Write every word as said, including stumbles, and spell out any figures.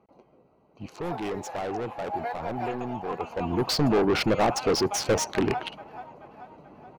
Die Vorgehensweise bei den Verhandlungen wurde vom luxemburgischen Ratsvorsitz festgelegt.